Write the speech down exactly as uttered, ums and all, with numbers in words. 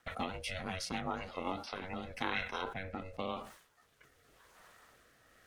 趕住去西灣河海岸街打乒乓波